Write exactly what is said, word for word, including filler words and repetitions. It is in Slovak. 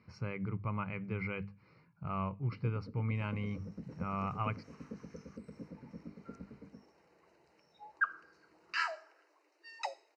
se grupama ef dé žet. Uh, už teda spomínaný uh, Alex.